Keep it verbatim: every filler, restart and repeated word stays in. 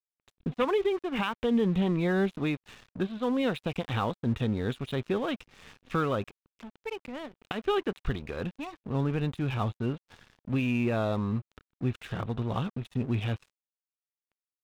So many things have happened in ten years. We've, this is only our second house in ten years, which I feel like for like... That's pretty good. I feel like that's pretty good. Yeah. We've only been in two houses. We, um, we've traveled a lot. We've seen, we have